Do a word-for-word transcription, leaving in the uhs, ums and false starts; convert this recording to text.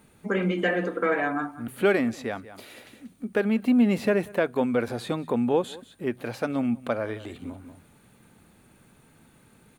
por invitarme a tu programa. Florencia, permitime iniciar esta conversación con vos eh, trazando un paralelismo.